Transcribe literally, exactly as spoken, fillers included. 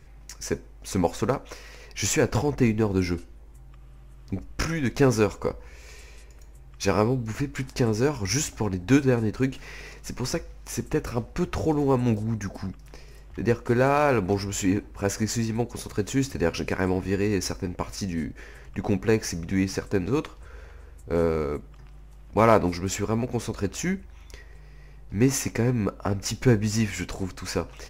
cette, ce morceau-là. Je suis à trente et une heures de jeu. Donc plus de quinze heures, quoi. J'ai vraiment bouffé plus de quinze heures juste pour les deux derniers trucs. C'est pour ça que c'est peut-être un peu trop long à mon goût, du coup. C'est-à-dire que là, bon, je me suis presque exclusivement concentré dessus. C'est-à-dire que j'ai carrément viré certaines parties du, du complexe et bidouillé certaines autres. Euh, voilà, donc je me suis vraiment concentré dessus. Mais c'est quand même un petit peu abusif, je trouve, tout ça.